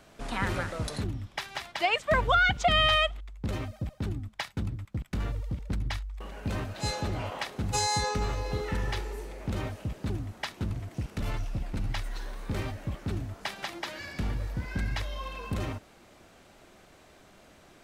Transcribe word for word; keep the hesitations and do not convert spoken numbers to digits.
Camera. Thanks for watching!